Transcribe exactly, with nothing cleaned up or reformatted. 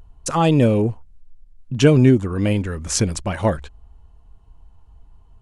I know, Joe knew the remainder of the sentence by heart.